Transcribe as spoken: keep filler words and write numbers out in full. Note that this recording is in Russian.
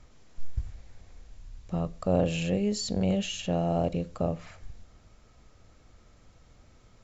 покажи смешариков